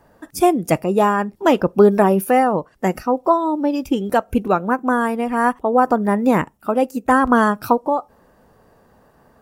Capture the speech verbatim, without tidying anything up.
เช่นจักรยานไม่ก็ปืนไรเฟิลแต่เขาก็ไม่ได้ถึงกับผิดหวังมากมายนะคะเพราะว่าตอนนั้นเนี่ยเขาได้กีตาร์มาเขาก็